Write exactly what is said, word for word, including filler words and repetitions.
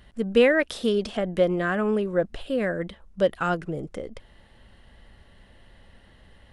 The barricade had been not only repaired, but augmented.